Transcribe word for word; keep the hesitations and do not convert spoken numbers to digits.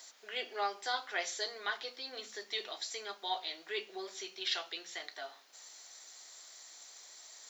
Gibraltar Crescent, Marketing Institute of Singapore and Great World City Shopping Centre.